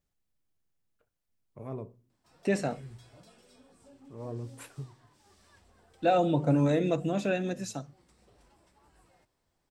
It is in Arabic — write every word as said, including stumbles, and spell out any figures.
غلط. تسعة. غلط. لا، هم كانوا يا إما اتناشر يا إما تسعة.